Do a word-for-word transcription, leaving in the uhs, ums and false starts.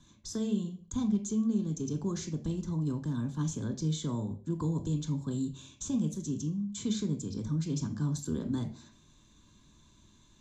所以 Tank 经历了姐姐过世的悲痛，有感而发，写了这首《如果我变成回忆》，献给自己已经去世的姐姐，同时也想告诉人们，